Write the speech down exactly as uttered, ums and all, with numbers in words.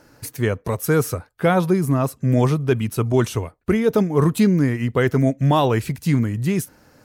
от процесса каждый из нас может добиться большего. При этом рутинные и поэтому малоэффективные действия